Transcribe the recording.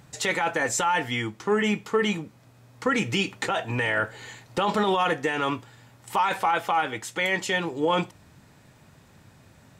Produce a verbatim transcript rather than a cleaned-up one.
Check out that side view. Pretty, pretty, pretty deep cut in there. Dumping a lot of denim. five five five expansion. One